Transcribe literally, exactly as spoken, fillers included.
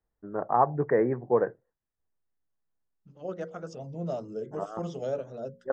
عبده كيف غرز. هو جايب حاجه صغنونه، الجولف آه. فور صغيره على قد.